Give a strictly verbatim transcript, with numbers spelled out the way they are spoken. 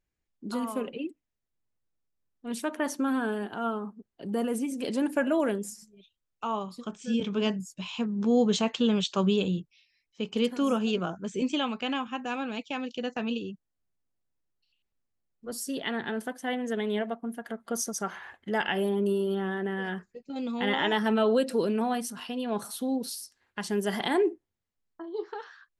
جينيفر اه ايه؟ أنا مش فاكرة اسمها. اه ده لذيذ ج- جينيفر لورنس. اه جينيفر خطير بجد، لورنس. بحبه بشكل مش طبيعي. فكرته بتهزري؟ رهيبة. بس انتي لو مكانها وحد عمل معاكي يعمل كده تعملي ايه؟ بصي، انا انا اتفرجت عليه من زمان، يا رب اكون فاكرة القصة صح. لا يعني هي انا قصته ان انا هو انا هموته ان هو يصحيني مخصوص عشان زهقان. ايوه.